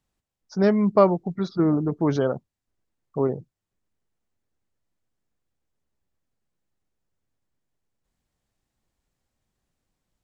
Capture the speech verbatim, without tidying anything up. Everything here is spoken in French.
Ce n'est même pas beaucoup plus le, le projet, là. Oui.